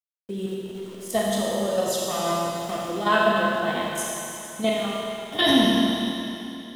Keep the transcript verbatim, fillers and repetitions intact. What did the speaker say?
the essential oils from, from the lavender plants. Now,